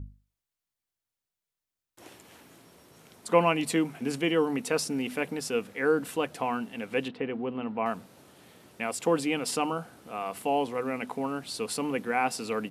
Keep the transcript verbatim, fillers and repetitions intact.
What's going on YouTube? In this video we're going to be testing the effectiveness of arid flecktarn in a vegetated woodland environment. Now it's towards the end of summer, uh, fall is right around the corner, so some of the grass is already